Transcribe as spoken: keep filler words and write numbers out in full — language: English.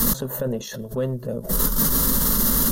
to finish on Windows.